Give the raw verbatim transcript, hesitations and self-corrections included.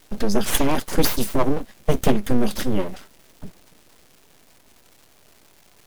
aux artères cruciformes et quelques meurtrières.